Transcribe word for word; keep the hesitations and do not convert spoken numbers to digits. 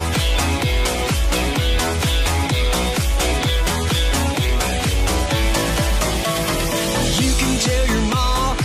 You can tell your mom